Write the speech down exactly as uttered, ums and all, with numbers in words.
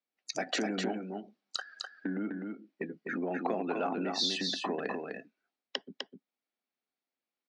Actuellement, Actuellement le, le est le plus grand corps de l'armée sud-coréenne.